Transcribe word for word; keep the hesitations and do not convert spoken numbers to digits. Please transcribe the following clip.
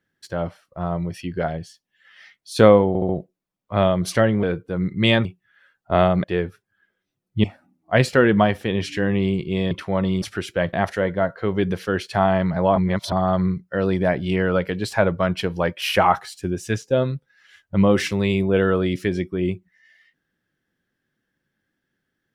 stuff um, with you guys. So um, starting with the man um, div, yeah, I started my fitness journey in twenty perspective. After I got COVID the first time, I lost my mom early that year. Like I just had a bunch of like shocks to the system, emotionally, literally, physically.